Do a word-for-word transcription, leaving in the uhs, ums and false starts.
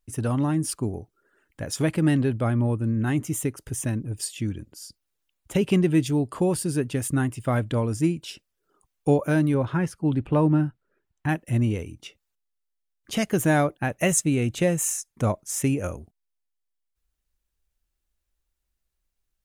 rated online school that's recommended by more than ninety-six percent of students. Take individual courses at just ninety-five dollars each, or earn your high school diploma at any age. Check us out at s v h s dot co.